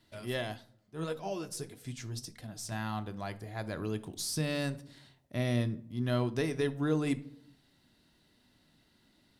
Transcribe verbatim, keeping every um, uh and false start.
Definitely. Yeah. They were like, oh, that's like a futuristic kind of sound. And like they had that really cool synth. And, you know, they, they really